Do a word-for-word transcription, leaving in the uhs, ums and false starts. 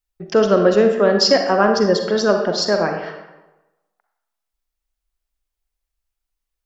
Escriptors de major influència abans i després del Tercer Reich.